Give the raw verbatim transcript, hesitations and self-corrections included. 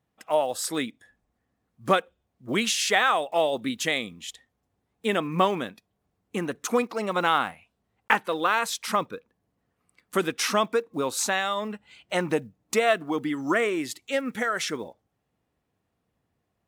all sleep, but we shall all be changed. In a moment, in the twinkling of an eye, at the last trumpet. For the trumpet will sound, and the dead will be raised imperishable.